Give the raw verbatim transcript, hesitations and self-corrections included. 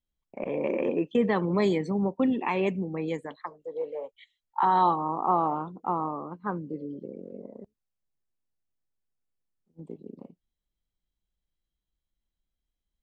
آه، كده مميز، هم كل الأعياد مميزة الحمد لله. اه اه اه الحمد لله. الحمد لله.